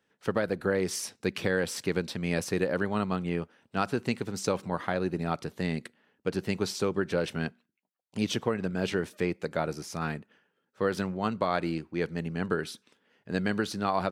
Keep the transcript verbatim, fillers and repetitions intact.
For by the grace, the charis given to me, I say to everyone among you, not to think of himself more highly than he ought to think, but to think with sober judgment, each according to the measure of faith that God has assigned. For as in one body we have many members, and the members do not all have